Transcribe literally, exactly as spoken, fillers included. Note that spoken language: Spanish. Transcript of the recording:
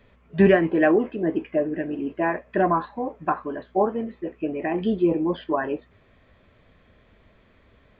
Durante la última dictadura militar trabajó bajo las órdenes del general Guillermo Suárez.